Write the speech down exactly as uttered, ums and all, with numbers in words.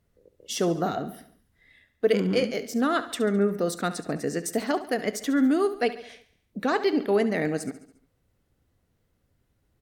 show love. But it, mm-hmm. it, it's not to remove those consequences. It's to help them. It's to remove, like, God didn't go in there and was